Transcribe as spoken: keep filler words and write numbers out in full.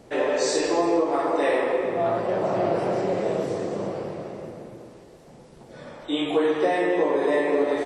Secondo Matteo. In quel tempo, vedendo le